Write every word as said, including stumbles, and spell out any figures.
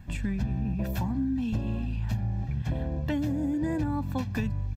tree for me. Been an awful good